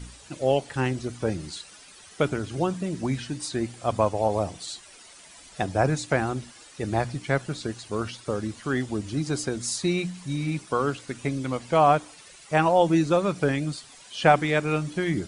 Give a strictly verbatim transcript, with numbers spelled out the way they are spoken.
all kinds of things. But there's one thing we should seek above all else, and that is found in Matthew chapter six, verse thirty-three, where Jesus said, "Seek ye first the kingdom of God, and all these other things shall be added unto you."